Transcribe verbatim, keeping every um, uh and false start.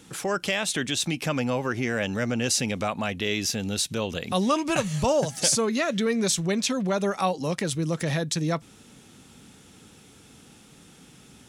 forecast or just me coming over here and reminiscing about my days in this building? A little bit of both. So, yeah, doing this winter weather outlook as we look ahead to the up.